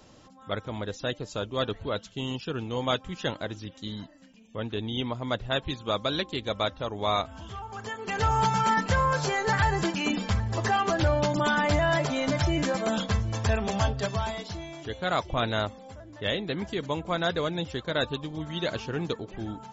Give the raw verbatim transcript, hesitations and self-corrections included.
Barkanmu da sake saduwa da ku a cikin shirin noma tushen arziki, wanda ni Muhammad Hafiz Baballe ke gabatarwa. Shekara kwana, yayin da muke ban kwana da wannan shekara ta dubu biyu da ashirin da uku,